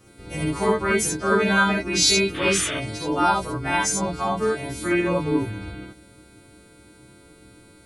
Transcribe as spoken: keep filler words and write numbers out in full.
and incorporates an ergonomically shaped waistband to allow for maximum comfort and freedom of movement.